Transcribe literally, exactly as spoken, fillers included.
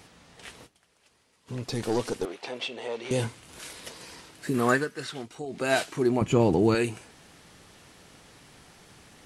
Let me take a look at the retention head here. So, you know, I got this one pulled back pretty much all the way.